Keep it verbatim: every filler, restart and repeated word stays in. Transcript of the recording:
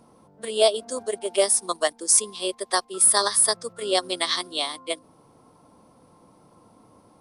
Pria itu bergegas membantu Sing He, tetapi salah satu pria menahannya dan